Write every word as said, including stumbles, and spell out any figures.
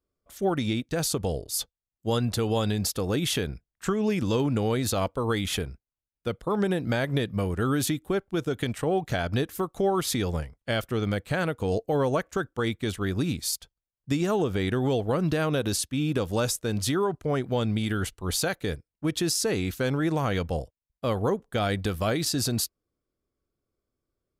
forty-eight decibels. one-to-one installation, truly low-noise operation. The permanent magnet motor is equipped with a control cabinet for core sealing after the mechanical or electric brake is released. The elevator will run down at a speed of less than zero point one meters per second, which is safe and reliable. A rope guide device is installed.